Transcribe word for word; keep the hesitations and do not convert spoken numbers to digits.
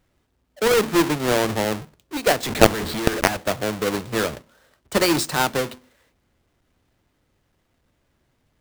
or improving your own home, we got you covered here at the Home Building Hero. Today's topic